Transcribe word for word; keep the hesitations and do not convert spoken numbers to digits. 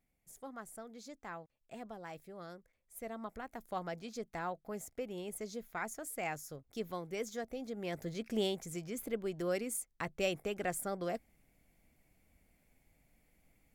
Transformação digital. Herbalife One será uma plataforma digital com experiências de fácil acesso, que vão desde o atendimento de clientes e distribuidores até a integração do ecossistema